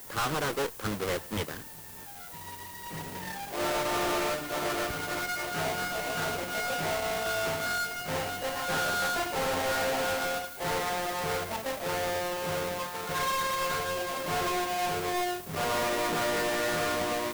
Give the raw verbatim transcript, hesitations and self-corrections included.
다하라고 당부했습니다.